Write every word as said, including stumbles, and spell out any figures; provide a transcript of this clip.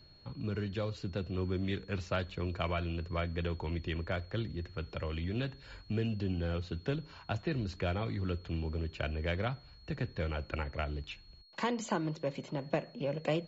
መረጃው ስህተት ነው በሚል እርሳቸውን ከአባልነት ባገደው ኮሚቴ መካከል የተፈጠረው ልዩነት ምንድነው ስትል አስቴር ምስጋናው የሁለቱን ወገኖች አነጋግራ ተከታዩን አጠናቅራለች። ከአንድ ሳምንት በፊት ነበር የወልቃይት